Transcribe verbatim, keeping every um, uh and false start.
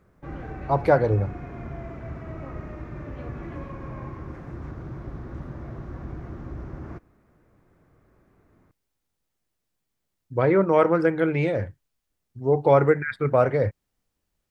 अब क्या करेगा? भाई वो नॉर्मल जंगल नहीं है, वो कॉर्बेट नेशनल पार्क है।